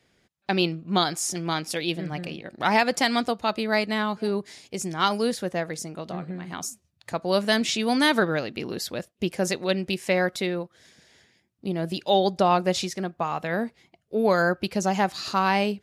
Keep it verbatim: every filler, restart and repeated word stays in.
I mean, months and months, or even mm-hmm. like a year. I have a ten-month-old puppy right now who is not loose with every single dog mm-hmm. in my house. A couple of them she will never really be loose with, because it wouldn't be fair to, you know, the old dog that she's going to bother, or because I have high